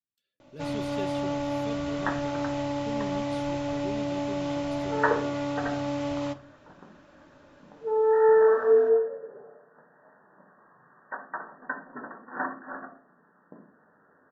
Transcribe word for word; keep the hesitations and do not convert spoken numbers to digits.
L'association